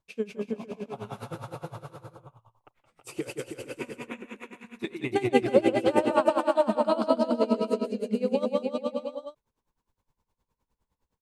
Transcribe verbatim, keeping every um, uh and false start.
是是是是是。那那可以开吧？我告诉你，我我我。